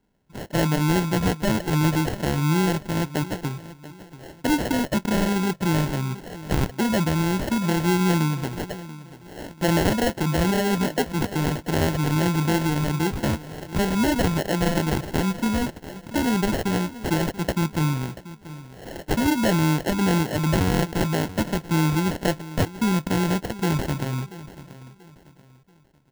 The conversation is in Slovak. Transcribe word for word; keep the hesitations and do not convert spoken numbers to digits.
Treba nezdržateľ a nevyššej míre konfliktu. Prišiel o kráľovú priazeň a od uvedenejší bezúmne ľúbiť. Ten odreku Danaje, že existuje strážny moc Božieho ducha, že znova ho ovládol šancivosť, ktorú došiel čiastočne plniť. Slúbenú odmenu od Boha treba ochotný získať akýmkoľvek spôsobom.